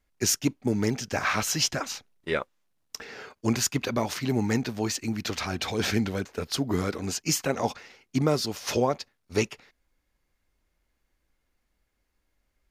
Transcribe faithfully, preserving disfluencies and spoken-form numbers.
es gibt Momente, da hasse ich das. Ja. Und es gibt aber auch viele Momente, wo ich es irgendwie total toll finde, weil es dazugehört. Und es ist dann auch immer sofort weg.